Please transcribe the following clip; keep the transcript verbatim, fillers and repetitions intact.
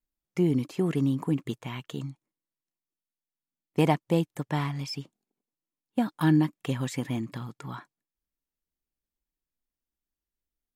Tyynyt juuri niin kuin pitääkin. Vedä peitto päällesi ja anna kehosi rentoutua.